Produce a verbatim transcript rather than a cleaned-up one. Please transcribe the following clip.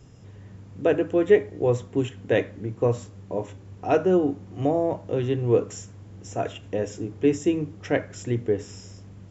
but the project was pushed back because of other more urgent works such as replacing track sleepers